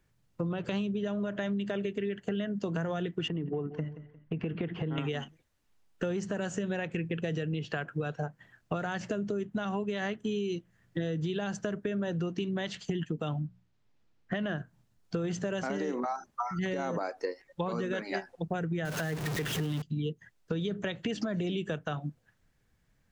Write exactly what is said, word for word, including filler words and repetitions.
तो मैं कहीं भी जाऊंगा टाइम निकाल के क्रिकेट खेलने, तो घर वाले कुछ नहीं बोलते हैं कि क्रिकेट खेलने हाँ। गया। तो इस तरह से मेरा क्रिकेट का जर्नी स्टार्ट हुआ था। और आजकल तो इतना हो गया है कि जिला स्तर पे मैं दो तीन मैच खेल चुका हूँ, है ना। तो इस तरह से अरे वाह, क्या बात है, बहुत जगह से ऑफर भी आता है क्रिकेट खेलने के लिए। तो ये प्रैक्टिस मैं डेली करता हूँ।